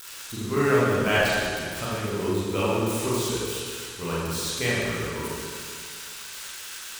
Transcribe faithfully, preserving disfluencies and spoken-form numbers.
The bird on the basket becoming those velvet footsteps were like the scamper of a